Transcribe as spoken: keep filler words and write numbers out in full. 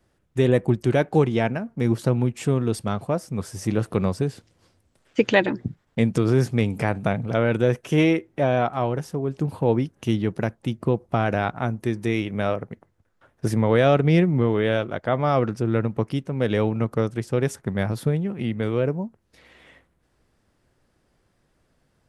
De la cultura coreana, me gustan mucho los manhwas, no sé si los conoces. Sí, claro. Entonces me encantan. La verdad es que ah, ahora se ha vuelto un hobby que yo practico para antes de irme a dormir. O sea, si me voy a dormir, me voy a la cama, abro el celular un poquito, me leo uno que otra historia hasta que me da sueño y me duermo.